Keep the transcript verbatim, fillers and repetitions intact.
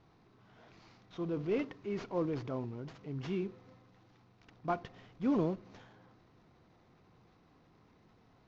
So the weight is always downwards, mg, but you know